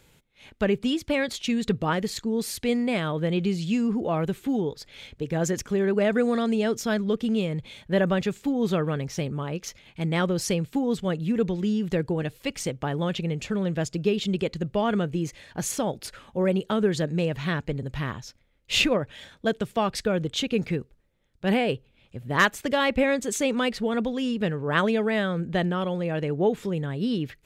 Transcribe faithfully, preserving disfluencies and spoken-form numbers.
But if these parents choose to buy the school's spin now, then it is you who are the fools, because it's clear to everyone on the outside looking in that a bunch of fools are running Saint Mike's, and now those same fools want you to believe they're going to fix it by launching an internal investigation to get to the bottom of these assaults or any others that may have happened in the past. Sure, let the fox guard the chicken coop. But hey, if that's the guy parents at Saint Mike's want to believe and rally around, then not only are they woefully naive,